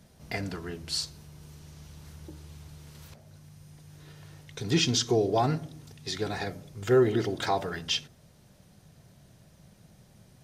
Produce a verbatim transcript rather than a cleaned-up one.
and the ribs. Condition score one is going to have very little coverage.